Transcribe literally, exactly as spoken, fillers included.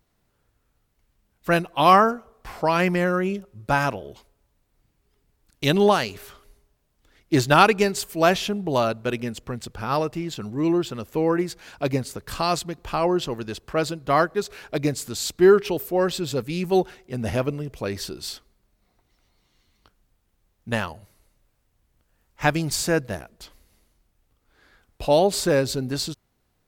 Friend, our primary battle in life is not against flesh and blood, but against principalities and rulers and authorities, against the cosmic powers over this present darkness, against the spiritual forces of evil in the heavenly places. Now, having said that, Paul says, and this is